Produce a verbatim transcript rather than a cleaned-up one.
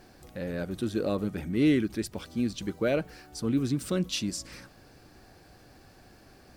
é, Aventuras do Avião Vermelho, Três Porquinhos de Ibiquera, são livros infantis.